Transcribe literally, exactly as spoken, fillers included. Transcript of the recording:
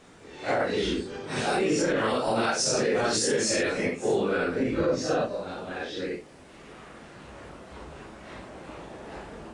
Application. I think it's on, on that subject. I was just going to say, I think for the, I think you've got yourself on that one actually.